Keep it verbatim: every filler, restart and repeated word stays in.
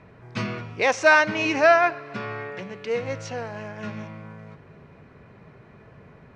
Yes, I need her in the daytime.